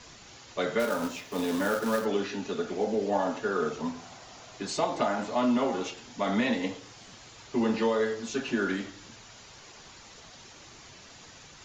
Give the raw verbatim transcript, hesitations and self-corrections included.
by veterans from the American Revolution to the global war on terrorism is sometimes unnoticed by many who enjoy the security